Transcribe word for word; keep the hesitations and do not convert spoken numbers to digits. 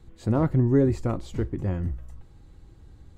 So now I can really start to strip it down.